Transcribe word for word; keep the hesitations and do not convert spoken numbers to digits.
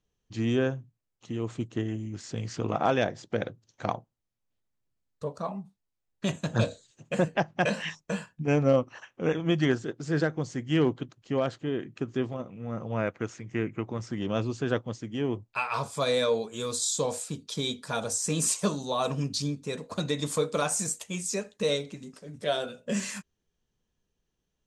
dia que eu fiquei sem celular. Aliás, espera, calma. Tô calmo. Não, não. Me diga, você já conseguiu? Que, que eu acho que, que teve uma, uma, uma época assim que, que eu consegui, mas você já conseguiu? Ah, Rafael, eu só fiquei, cara, sem celular um dia inteiro quando ele foi para assistência técnica, cara.